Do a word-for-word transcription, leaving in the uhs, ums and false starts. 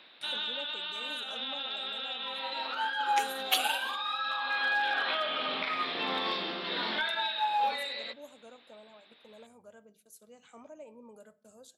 خلّينا في الجاهز أضمن على إن أنا مرتّبة معاكِ بإذن الله. خلاص هاجرّبه وهاجرّب كمان أوعدِك إن أنا هاجرّب الفاصوليا الحمرا لإني ما جرّبتهاش